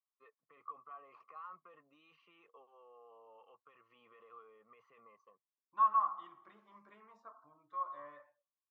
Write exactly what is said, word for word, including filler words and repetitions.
Per comprare il camper dici o, o per vivere mese e mese? No, no, il pri- in primis appunto è